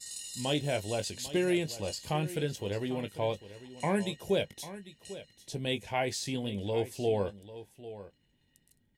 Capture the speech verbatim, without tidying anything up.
might have less experience, less confidence, whatever you want to call it, aren't equipped to make high ceiling, low floor